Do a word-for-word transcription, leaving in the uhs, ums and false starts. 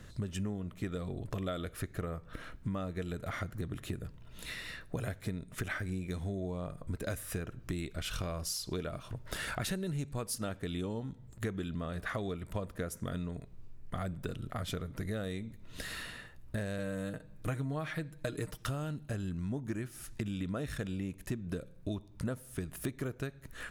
مجنون كذا وطلع لك فكرة ما قلد أحد قبل كذا، ولكن في الحقيقة هو متأثر بأشخاص وإلى آخره. عشان ننهي بود سناك اليوم قبل ما يتحول لبودكاست مع أنه عدل عشر دقائق، آه رقم واحد الإتقان المقرف اللي ما يخليك تبدأ وتنفذ فكرتك